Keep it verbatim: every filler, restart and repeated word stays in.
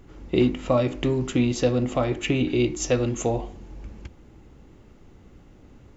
eight five two three seven five three eight seven four